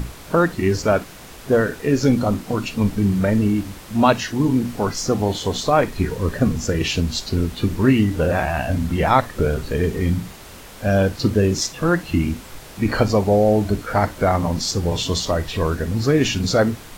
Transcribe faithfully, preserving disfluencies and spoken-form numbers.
Turkey is that there isn't, unfortunately, many much room for civil society organizations to, to breathe and be active in uh, today's Turkey because of all the crackdown on civil society organizations. And